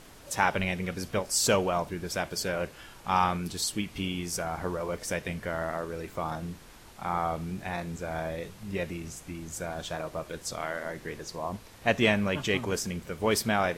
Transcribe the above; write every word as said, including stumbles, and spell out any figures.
it's happening. I think it was built so well through this episode. Um, just Sweet Pea's uh, heroics, I think, are, are really fun. Um, and uh, yeah, these these uh, shadow puppets are, are great as well. At the end, like Jake listening to the voicemail, I